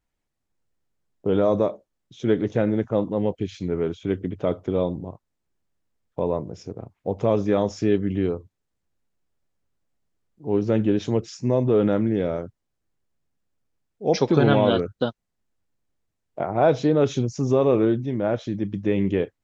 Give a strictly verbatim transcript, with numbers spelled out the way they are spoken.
Böyle ada sürekli kendini kanıtlama peşinde, böyle sürekli bir takdir alma falan mesela. O tarz yansıyabiliyor. O yüzden gelişim açısından da önemli ya. Çok Optimum önemli abi. hatta. Ya her şeyin aşırısı zarar, öyle değil mi? Her şeyde bir denge.